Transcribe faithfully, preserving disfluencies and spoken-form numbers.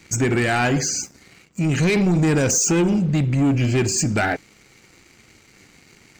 de reais em remuneração de biodiversidade.